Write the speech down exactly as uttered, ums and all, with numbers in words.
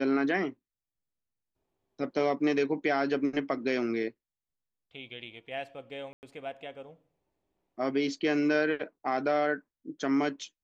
चलना जाए। तब तक अपने देखो प्याज अपने पक गए होंगे। ठीक है ठीक है, प्याज पक गए होंगे, उसके बाद क्या करूँ? अब इसके अंदर आधा चम्मच